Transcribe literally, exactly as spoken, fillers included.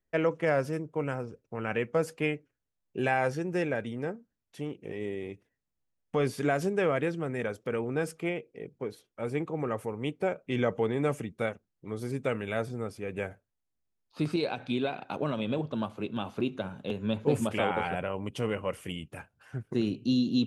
Lo que hacen con las con la arepa es que la hacen de la harina, sí, eh, pues la hacen de varias maneras, pero una es que eh, pues hacen como la formita y la ponen a fritar. No sé si también la hacen así allá. Sí, sí, aquí la, ah, bueno, a mí me gusta más, fri- más frita, es, me- es Uf, más sabrosa. claro, mucho mejor frita. Sí, y, y